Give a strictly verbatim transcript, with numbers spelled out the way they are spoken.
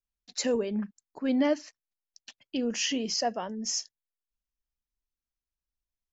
Tywyn, Gwynedd yw'r Rhys Evans.